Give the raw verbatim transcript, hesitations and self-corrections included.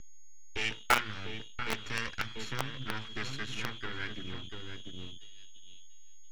et Anne était absent lors des sessions de réunion.